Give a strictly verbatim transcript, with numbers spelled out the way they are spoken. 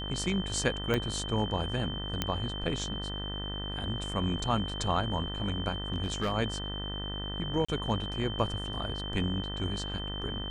He seemed to set greater store by them than by his patients, and from time to time, on coming back from his rides, he brought a quantity of butterflies pinned to his hat brim.